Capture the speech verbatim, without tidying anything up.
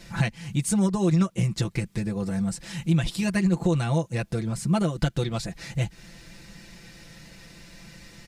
はい。いつも通りの延長決定でございます。今、弾き語りのコーナーをやっております。まだ歌っておりません。え